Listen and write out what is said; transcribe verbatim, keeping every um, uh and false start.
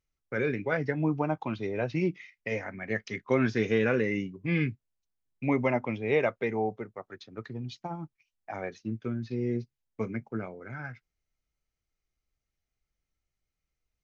Pero el lenguaje, ella es muy buena consejera, sí. Eh, ay, María, qué consejera le digo. Mm, muy buena consejera, pero, pero aprovechando que ella no está, a ver si entonces vos me colaborar.